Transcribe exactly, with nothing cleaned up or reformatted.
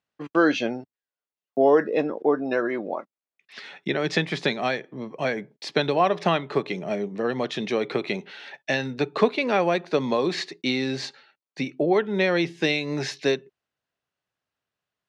version, Ford and Ordinary One. You know, it's interesting. I I spend a lot of time cooking. I very much enjoy cooking. And the cooking I like the most is the ordinary things that